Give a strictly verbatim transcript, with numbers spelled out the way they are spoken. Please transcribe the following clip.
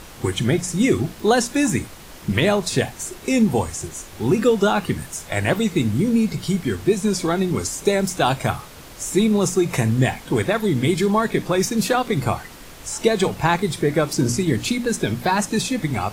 which makes you less busy. Mail checks, invoices, legal documents, and everything you need to keep your business running with Stamps dot com. Seamlessly connect with every major marketplace and shopping cart. Schedule package pickups and see your cheapest and fastest shipping options